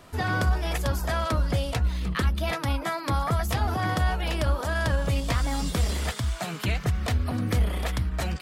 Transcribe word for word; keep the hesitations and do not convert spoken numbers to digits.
Slowly, so slowly, I can't wait no more. So hurry, oh hurry. Dame un grr, un qué, un grr, un